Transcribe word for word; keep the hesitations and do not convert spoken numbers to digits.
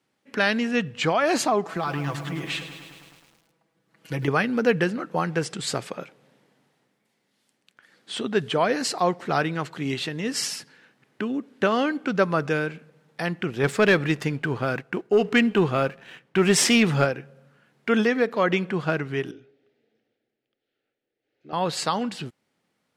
plan is a joyous outflowering of creation. The Divine Mother does not want us to suffer. So the joyous outflowering of creation is to turn to the Mother and to refer everything to her, to open to her, to receive her, to live according to her will. Now sounds